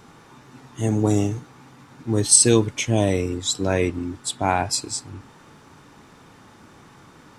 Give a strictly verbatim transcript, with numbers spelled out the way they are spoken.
and went with silver trays laden with spices and